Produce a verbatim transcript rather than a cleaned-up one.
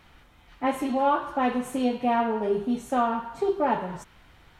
As he walked by the Sea of Galilee, he saw two brothers,